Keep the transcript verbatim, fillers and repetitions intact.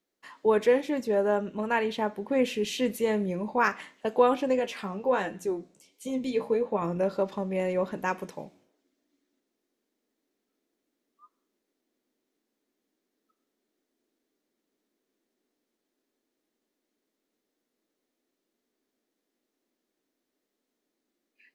我真是觉得蒙娜丽莎不愧是世界名画，它光是那个场馆就金碧辉煌的，和旁边有很大不同。